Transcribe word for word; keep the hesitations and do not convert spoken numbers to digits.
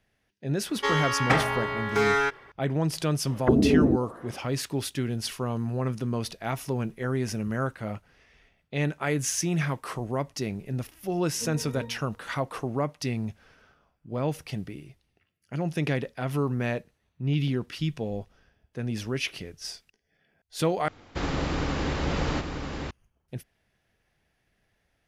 And this was perhaps most frightening to me. I'd once done some volunteer work with high school students from one of the most affluent areas in America, and I had seen how corrupting, in the fullest sense of that term, how corrupting wealth can be. I don't think I'd ever met needier people than these rich kids. So I...